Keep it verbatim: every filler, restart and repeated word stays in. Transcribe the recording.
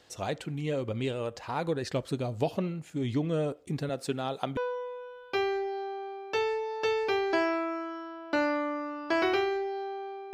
Reitturnier über mehrere Tage oder ich glaube sogar Wochen für junge, international ambitionierte.